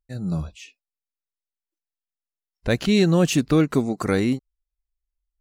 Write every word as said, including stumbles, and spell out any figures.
Ночь. Такие ночи только в Украине.